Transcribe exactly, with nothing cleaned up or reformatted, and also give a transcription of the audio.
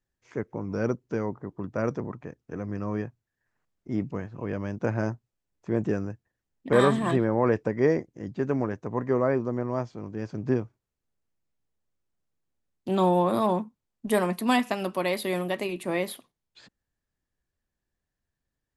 que esconderte o que ocultarte porque él es mi novia. Y pues, obviamente, ajá, ¿sí me entiendes? Pero si Ajá. me molesta, ¿qué? Es que te molesta porque yo lo hago y tú también lo haces, no tiene sentido. No, no. Yo no me estoy molestando por eso. Yo nunca te he dicho eso.